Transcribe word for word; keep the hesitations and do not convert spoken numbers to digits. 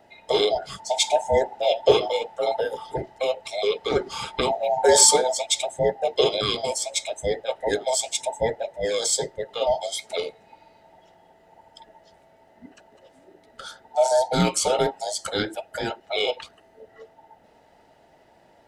sixty-four Bedini, sixty-four Bedini, sixty-four Bedini, sixty-four Bedini, this is excellent, this is good, good, good.